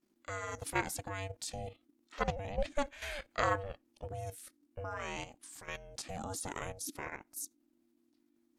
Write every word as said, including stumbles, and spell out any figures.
uh, the first are going to honeymoon um, with my friend who also owns ferrets.